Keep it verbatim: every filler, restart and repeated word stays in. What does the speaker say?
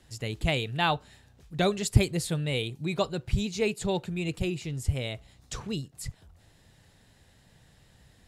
as they came. Now, don't just take this from me. We got the P G A Tour Communications here tweet